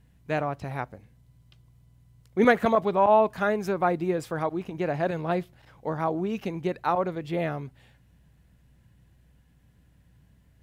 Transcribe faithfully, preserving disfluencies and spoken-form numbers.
that ought to happen. We might come up with all kinds of ideas for how we can get ahead in life or how we can get out of a jam.